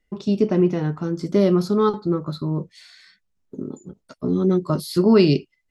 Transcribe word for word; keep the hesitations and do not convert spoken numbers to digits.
聞いてたみたいな感じで、まあ、その後なんかそう、なんだったかな、なんかすごい、